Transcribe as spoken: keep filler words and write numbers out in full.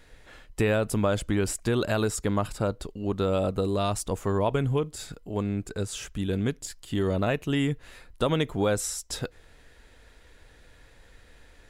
der zum Beispiel Still Alice gemacht hat oder The Last of Robin Hood. Und es spielen mit Keira Knightley, Dominic West,